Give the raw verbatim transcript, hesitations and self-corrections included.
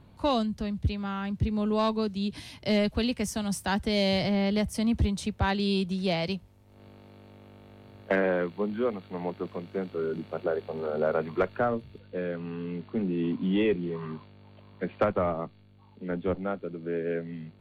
conto in, prima, in primo luogo di eh, quelli che sono state eh, le azioni principali di ieri. Eh, buongiorno, sono molto contento di parlare con la Radio Blackout. Eh, quindi ieri è stata una giornata dove